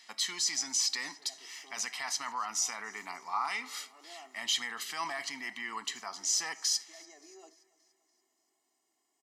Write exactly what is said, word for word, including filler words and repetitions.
a two-season stint as a cast member on Saturday Night Live, and she made her film acting debut in two thousand six.